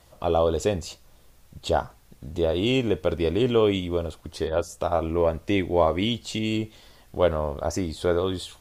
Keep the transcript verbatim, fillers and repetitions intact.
a la adolescencia. Ya, de ahí le perdí el hilo y bueno, escuché hasta lo antiguo Avicii, bueno, así, Suede